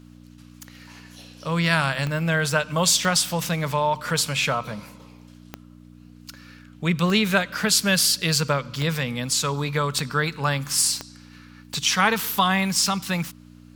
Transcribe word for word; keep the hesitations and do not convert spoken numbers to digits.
Oh yeah, and then there's that most stressful thing of all, Christmas shopping. We believe that Christmas is about giving, and so we go to great lengths to try to find something